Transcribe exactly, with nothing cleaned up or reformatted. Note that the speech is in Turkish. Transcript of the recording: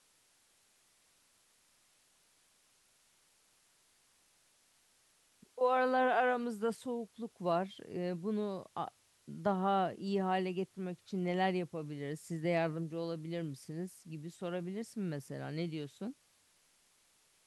Bu aralar aramızda soğukluk var. Ee, bunu a- daha iyi hale getirmek için neler yapabiliriz? Siz de yardımcı olabilir misiniz gibi sorabilirsin mesela. Ne diyorsun?